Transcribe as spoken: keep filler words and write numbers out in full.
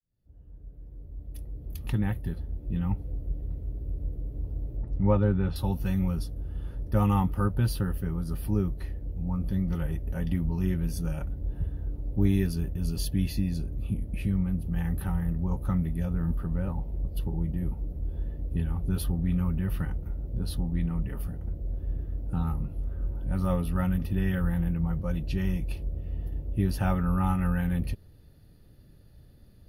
connected, you know. Whether this whole thing was done on purpose or if it was a fluke, one thing that I, I do believe is that we as a, as a species, humans, mankind, will come together and prevail. That's what we do. You know, this will be no different. This will be no different. Um, as I was running today, I ran into my buddy Jake. He was having a run. I ran into